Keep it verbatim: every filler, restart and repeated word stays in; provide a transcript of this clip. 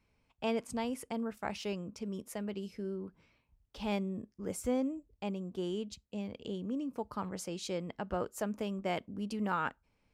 And it's nice and refreshing to meet somebody who can listen and engage in a meaningful conversation about something that we do not